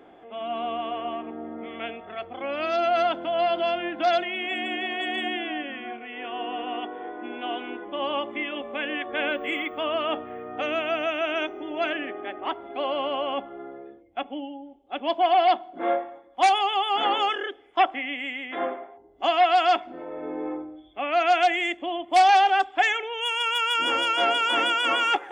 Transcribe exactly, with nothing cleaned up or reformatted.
Mentre preso dal delirio non so più quel che dico e quel che faccio, e fu e dopo orsati, e sei tu forse un